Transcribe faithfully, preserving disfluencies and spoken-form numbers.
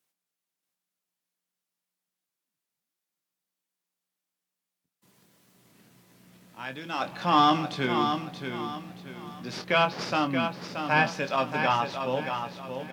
I do not come to, to discuss some facet of the gospel.